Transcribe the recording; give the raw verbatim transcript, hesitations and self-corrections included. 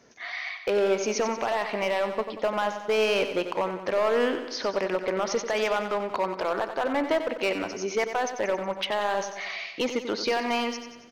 Eh, sí son para generar un poquito más de, de control sobre lo que no se está llevando un control actualmente, porque no sé si sepas, pero muchas instituciones